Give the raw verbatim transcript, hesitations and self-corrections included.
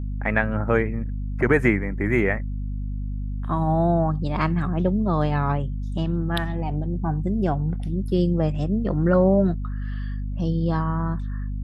Anh đang hơi chưa biết gì về tí gì ấy. Ồ, vậy là anh hỏi đúng người rồi. Em à, làm bên phòng tín dụng cũng chuyên về thẻ tín dụng luôn. Thì à,